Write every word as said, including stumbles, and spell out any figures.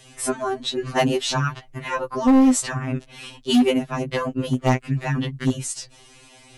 some lunch and plenty of shot, and have a glorious time, even if I don't meet that confounded beast.